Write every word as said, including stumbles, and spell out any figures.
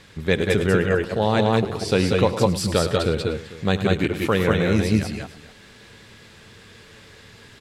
vet it's a very, very applied course, so you've so got, got some scope to, to make it a bit freer and easier.